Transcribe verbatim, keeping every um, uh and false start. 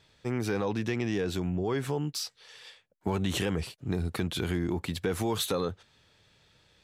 zijn al die dingen die hij zo mooi vond, worden die grimmig. Je kunt er u ook iets bij voorstellen.